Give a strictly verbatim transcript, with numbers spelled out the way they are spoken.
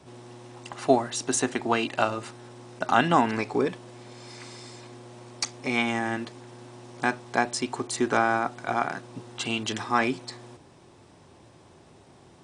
for specific weight of the unknown liquid, and that that's equal to the uh, change in height.